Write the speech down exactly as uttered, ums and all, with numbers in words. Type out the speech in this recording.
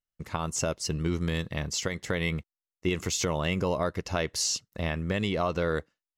concepts in movement and strength training, the infrasternal angle archetypes, and many other